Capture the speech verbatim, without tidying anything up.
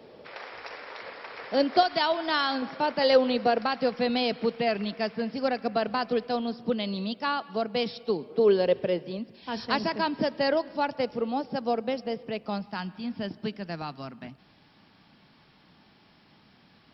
Întotdeauna în spatele unui bărbat e o femeie puternică. Sunt sigură că bărbatul tău nu spune nimica, vorbești tu, tu îl reprezinți. Așa, Așa că am să te rog foarte frumos să vorbești despre Constantin, să spui câteva vorbe.